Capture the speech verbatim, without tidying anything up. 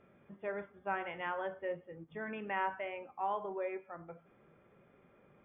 service design analysis and journey mapping, all the way from